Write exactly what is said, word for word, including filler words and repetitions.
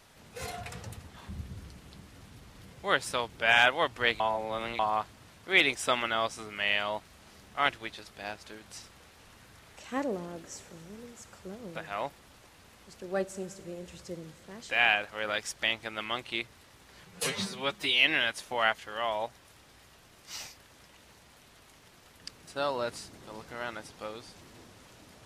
We're so bad. We're breaking all in law, reading someone else's mail. Aren't we just bastards? Catalogs for women's clothes. What the hell? Mister White seems to be interested in fashion. Dad, we're like spanking the monkey. Which is what the internet's for after all. So let's go look around, I suppose.